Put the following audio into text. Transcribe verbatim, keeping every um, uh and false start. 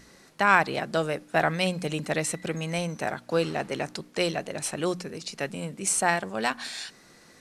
Area dove veramente l'interesse preminente era quella della tutela della salute dei cittadini di Servola,